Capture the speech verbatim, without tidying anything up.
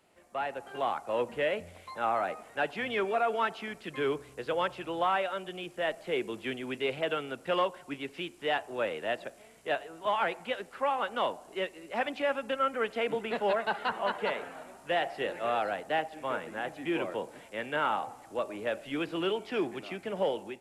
By the clock, okay? All right. Now, Junior, what I want you to do is I want you to lie underneath that table, Junior, with your head on the pillow, with your feet that way. That's right. Yeah, all right, get, crawl on. No, haven't you ever been under a table before? Okay, that's it. All right, that's fine. That's beautiful. And now, what we have for you is a little tube, which you can hold with